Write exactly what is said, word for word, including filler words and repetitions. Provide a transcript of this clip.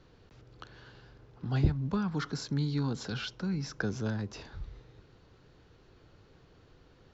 моя бабушка смеется что и сказать